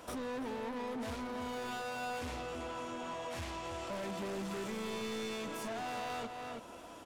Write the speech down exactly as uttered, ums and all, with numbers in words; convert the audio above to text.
خونم اگه بری